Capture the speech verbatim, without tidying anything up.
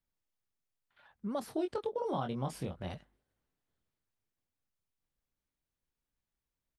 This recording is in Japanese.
まあそういったところもありますよね。